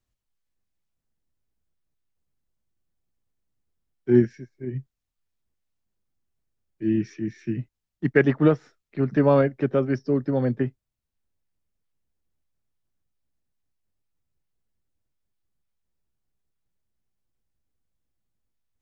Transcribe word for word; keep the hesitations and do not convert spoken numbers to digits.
Sí, sí, sí. Sí, sí, sí. ¿Y películas que últimamente, que te has visto últimamente?